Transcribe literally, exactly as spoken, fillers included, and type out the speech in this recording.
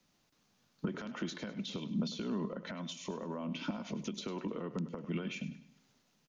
The country's capital, Maseru, accounts for around half of the total urban population.